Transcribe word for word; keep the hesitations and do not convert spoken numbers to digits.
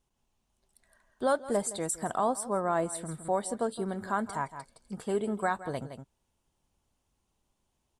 Blood blisters can also arise from forcible human contact, including grappling.